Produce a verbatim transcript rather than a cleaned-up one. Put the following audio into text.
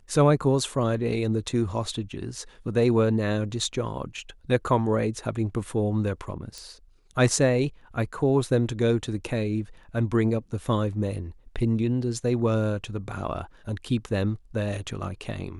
So I caused Friday and the two hostages, for they were now discharged, their comrades having performed their promise. I say, I caused them to go to the cave and bring up the five men, pinioned as they were, to the bower, and keep them there till I came.